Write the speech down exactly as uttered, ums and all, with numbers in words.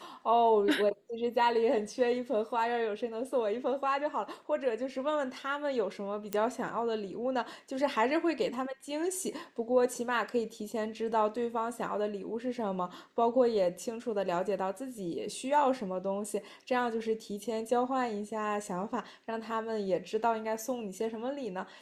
哦，我其实家里很缺一盆花，要有谁能送我一盆花就好了，或者就是问问他们有什么比较想要的礼物呢？就是还是会给他们惊喜，不过起码可以提前知道对方想要的礼物是什么，包括也清楚的了解到自己需要什么东西，这样就是提前交换一下想法，让他们也知道应该送你些什么礼呢。